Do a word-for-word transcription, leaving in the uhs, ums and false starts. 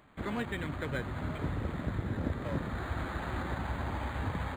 Что можете о нем сказать?